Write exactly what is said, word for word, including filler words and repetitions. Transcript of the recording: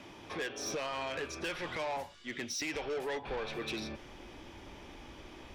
It's uh, it's difficult. You can see the whole road course, which is